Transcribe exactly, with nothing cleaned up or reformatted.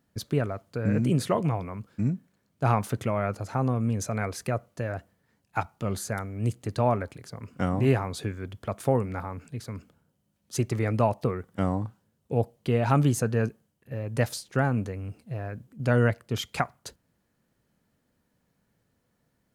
spelat mm. ett inslag med honom. Mm. Där han förklarat att han har minsann älskat eh, Apple sedan nittiotalet. Liksom. Ja. Det är hans huvudplattform när han liksom sitter vid en dator. Ja. Och eh, han visade eh, Death Stranding, eh, Director's Cut.